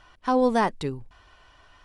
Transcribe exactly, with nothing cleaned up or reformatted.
How will that do?